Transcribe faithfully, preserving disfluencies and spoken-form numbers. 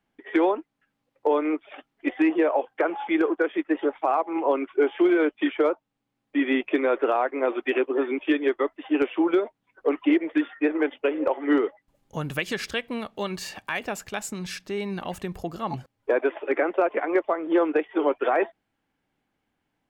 Und ich sehe hier auch ganz viele unterschiedliche Farben und äh, Schul-T-Shirts, die die Kinder tragen. Also die repräsentieren hier wirklich ihre Schule und geben sich dementsprechend auch Mühe. Und welche Strecken und Altersklassen stehen auf dem Programm? Ja, das Ganze hat hier angefangen hier um sechzehn Uhr dreißig.